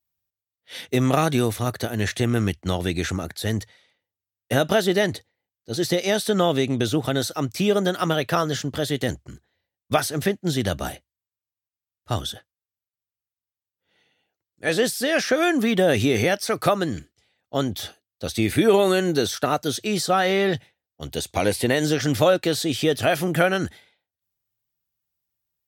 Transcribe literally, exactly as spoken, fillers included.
Im Radio fragte eine Stimme mit norwegischem Akzent: »Herr Präsident, das ist der erste Norwegen-Besuch eines amtierenden amerikanischen Präsidenten. Was empfinden Sie dabei?« Pause. »Es ist sehr schön, wieder hierher zu kommen und dass die Führungen des Staates Israel und des palästinensischen Volkes sich hier treffen können.